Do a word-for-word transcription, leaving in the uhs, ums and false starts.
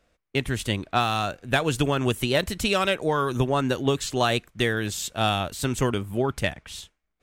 Interesting. Uh, that was the one with the entity on it, or the one that looks like there's uh, some sort of vortex?